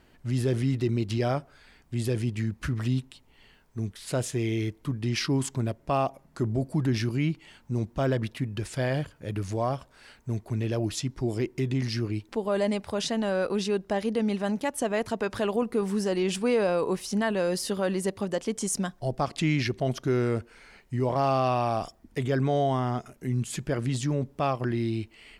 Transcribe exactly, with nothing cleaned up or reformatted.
vis-à-vis des médias, vis-à-vis du public. Donc ça, c'est toutes des choses qu'on n'a pas, que beaucoup de jurys n'ont pas l'habitude de faire et de voir. Donc on est là aussi pour aider le jury. Pour euh, l'année prochaine, euh, au J O de Paris deux mille vingt-quatre, ça va être à peu près le rôle que vous allez jouer euh, au final euh, sur euh, les épreuves d'athlétisme. En partie, je pense qu'il y aura également un, une supervision par les,